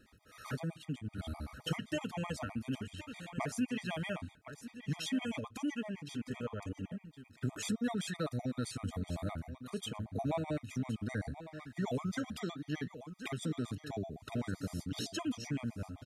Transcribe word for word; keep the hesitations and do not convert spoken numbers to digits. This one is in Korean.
가장 중요한 절대로 동화해서는 안 되는 것이죠. 말씀드리자면 육십 년에 어떤 일을 했는지 들어가야 되는데 육십 명씩이나 동화했으면 정말 그렇죠. 오만 원 주문인데 이거 언제부터 이게 결승돼서 또 동화했었는지 시점도 중요합니다.